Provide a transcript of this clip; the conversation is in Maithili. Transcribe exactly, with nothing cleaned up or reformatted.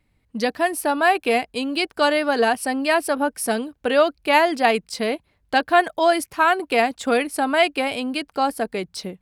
जखन समयकेँ इंगित करयवला संज्ञासभक सङ्ग प्रयोग कयल जायत छै तखन ओ स्थानकेँ छोड़ि समयकेँ इंगित कऽ सकैत छै।